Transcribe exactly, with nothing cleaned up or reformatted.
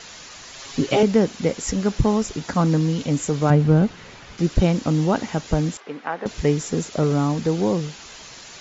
He added that Singapore's economy and survival depend on what happens in other places around the world.